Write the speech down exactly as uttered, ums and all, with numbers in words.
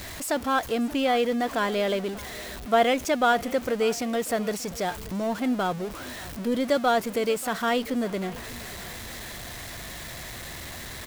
സഭ M P ആയിരുന്ന കാലയളവിൽ വരൾച്ച ബാധിത പ്രദേശങ്ങൾ സന്ദർശിച്ച മോഹൻ ബാബു ദുരിതബാധിതരെ സഹായിക്കുന്നതിന്